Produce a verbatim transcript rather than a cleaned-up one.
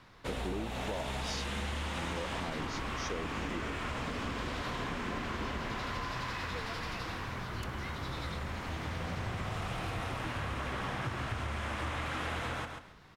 The blue cross in their eyes showed fear.